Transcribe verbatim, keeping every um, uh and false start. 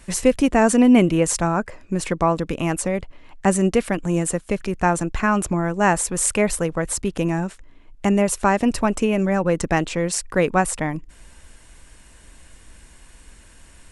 There's fifty thousand in India stock, Mister Balderby answered, as indifferently as if fifty thousand pounds more or less was scarcely worth speaking of, and there's five and twenty in railway debentures, Great Western.